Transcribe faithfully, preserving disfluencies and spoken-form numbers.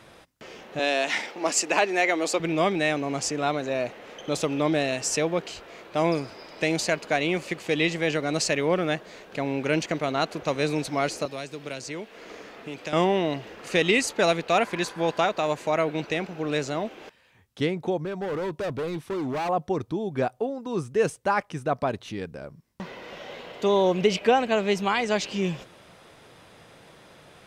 É uma cidade, né, que é o meu sobrenome, né, eu não nasci lá, mas é, meu sobrenome é Selbach, então tenho um certo carinho, fico feliz de ver jogando a Série Ouro, né, que é um grande campeonato, talvez um dos maiores estaduais do Brasil. Então, feliz pela vitória, feliz por voltar, eu estava fora há algum tempo por lesão. Quem comemorou também foi o Ala Portuga, um dos destaques da partida. Estou me dedicando cada vez mais, acho que